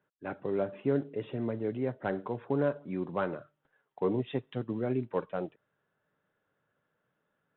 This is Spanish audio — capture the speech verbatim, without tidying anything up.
La población es en mayoría francófona y urbana, con un sector rural importante.